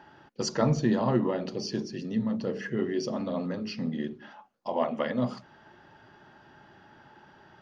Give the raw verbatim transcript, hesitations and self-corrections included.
Das ganze Jahr über interessiert sich niemand dafür, wie es anderen Menschen geht, aber an Weihnachten